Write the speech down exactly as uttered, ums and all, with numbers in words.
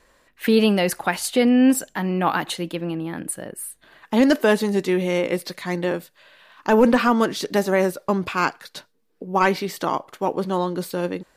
feeding those questions and not actually giving any answers. I think the first thing to do here is to kind of, I wonder how much Desiree has unpacked why she stopped, what was no longer serving.